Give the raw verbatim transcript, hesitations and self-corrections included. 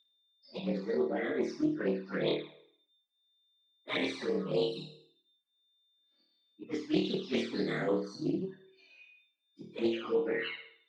and his little lamb is weakly praying. That is so amazing. Because we can just allow Him to take over